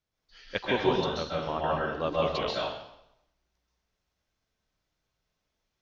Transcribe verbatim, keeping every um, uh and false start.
Equivalent of the modern love hotel.